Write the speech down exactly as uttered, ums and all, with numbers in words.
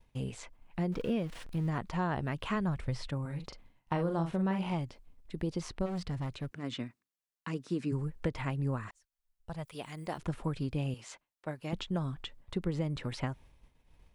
and if, in that time, I cannot restore it, I will offer my head to be disposed of at your pleasure. I give you the time you ask, but at the end of the forty days, forget not to present yourself.